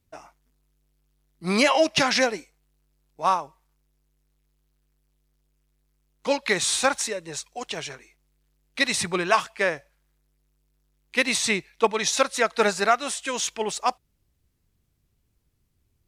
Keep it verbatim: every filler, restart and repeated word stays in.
Neoťaželi. Wow. Koľké srdcia dnes oťaželi. Kedy si boli ľahké. Kedy si to boli srdcia, ktoré s radosťou spolu s